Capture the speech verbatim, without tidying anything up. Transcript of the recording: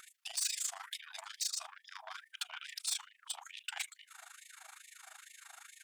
die sie vor allem die längere Zusammenarbeit mit Redaktionen sowie durch